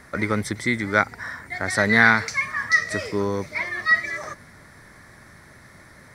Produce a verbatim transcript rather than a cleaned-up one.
dikonsumsi juga rasanya cukup